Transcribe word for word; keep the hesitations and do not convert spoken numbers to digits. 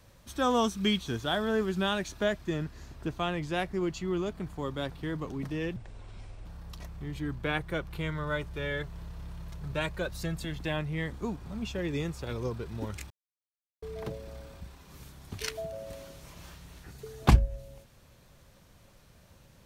Still a little speechless. I really was not expecting to find exactly what you were looking for back here, but we did. Here's your backup camera right there. Backup sensors down here. Ooh, let me show you the inside a little bit more.